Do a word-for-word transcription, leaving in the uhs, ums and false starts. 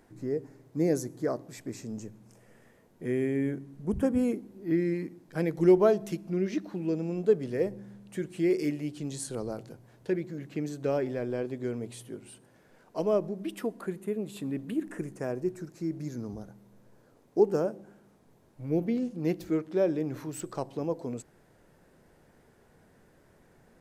Türkiye ne yazık ki altmış beşinci Ee, bu tabii e, hani global teknoloji kullanımında bile Türkiye elli ikinci sıralarda. Tabii ki ülkemizi daha ilerlerde görmek istiyoruz. Ama bu birçok kriterin içinde bir kriterde Türkiye bir numara. O da mobil networklerle nüfusu kaplama konusu.